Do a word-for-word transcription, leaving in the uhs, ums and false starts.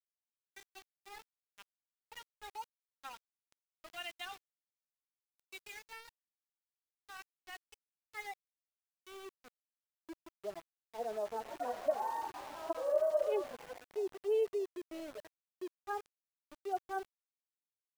I don't know if that's it's easy to do this. You feel comfortable.